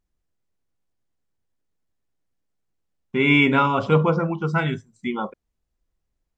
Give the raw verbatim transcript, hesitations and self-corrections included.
Sí, no, yo después hace muchos años encima.